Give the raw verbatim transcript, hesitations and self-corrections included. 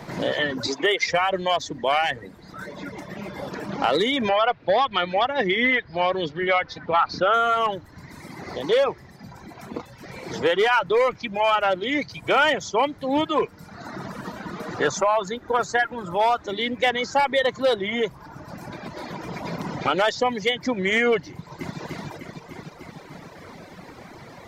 é, de deixar o nosso bairro. Ali mora pobre, mas mora rico, mora uns melhores de situação, entendeu? Os vereadores que moram ali, que ganham, somem tudo. Pessoalzinho que consegue uns votos ali, não quer nem saber daquilo ali. Mas nós somos gente humilde.